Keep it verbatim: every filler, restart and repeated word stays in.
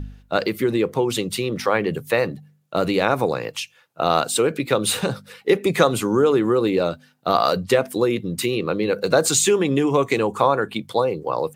uh, if you're the opposing team trying to defend uh, the Avalanche. Uh, so it becomes it becomes really, really a, a depth-laden team. I mean, that's assuming Newhook and O'Connor keep playing well. If